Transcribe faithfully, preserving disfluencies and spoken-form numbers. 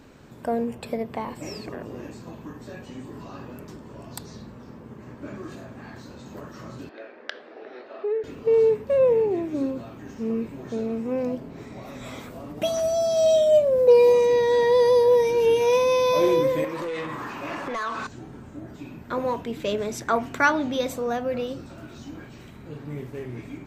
Going to the bathroom. No, I won't be famous. I'll probably be a celebrity.